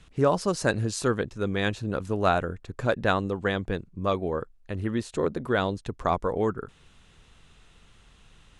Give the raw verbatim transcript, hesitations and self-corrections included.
He also sent his servant to the mansion of the latter to cut down the rampant mugwort, and he restored the grounds to proper order.